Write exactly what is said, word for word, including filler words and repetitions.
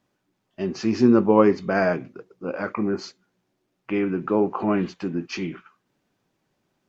And seizing the boy's bag, the Akromos gave the gold coins to the chief.